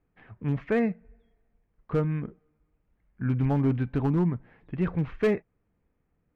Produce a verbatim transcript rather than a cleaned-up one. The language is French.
On fait comme le demande le Deutéronome, c'est-à-dire qu'on fait